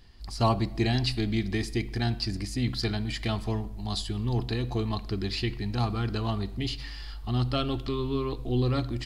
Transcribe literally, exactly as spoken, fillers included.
sabit direnç ve bir destek trend çizgisi yükselen üçgen formasyonunu ortaya koymaktadır şeklinde haber devam etmiş. Anahtar noktalar olarak üç